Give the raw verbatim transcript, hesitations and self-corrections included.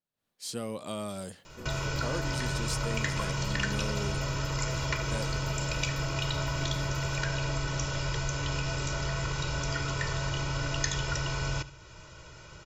So, uh, priorities is just things that you know that.